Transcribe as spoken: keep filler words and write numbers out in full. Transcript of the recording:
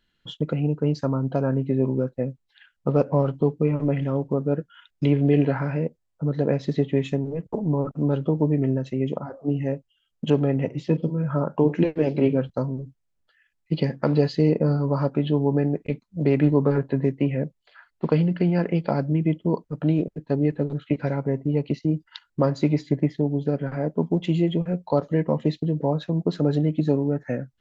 उसमें कहीं ना कहीं समानता लाने की जरूरत है। अगर औरतों को या महिलाओं को अगर लीव मिल रहा है, मतलब ऐसी सिचुएशन में, तो म- मर्दों को भी मिलना चाहिए, जो आदमी है, जो मैन है। इससे तो मैं, हाँ, टोटली मैं एग्री करता हूँ। ठीक है, अब जैसे अ, वहाँ पे जो वुमेन एक बेबी को बर्थ देती है, तो कहीं ना कहीं यार एक आदमी भी तो अपनी तबीयत अगर उसकी खराब रहती है या किसी मानसिक स्थिति से वो गुजर रहा है, तो वो चीजें जो है कॉर्पोरेट ऑफिस में जो बॉस है उनको समझने की जरूरत है।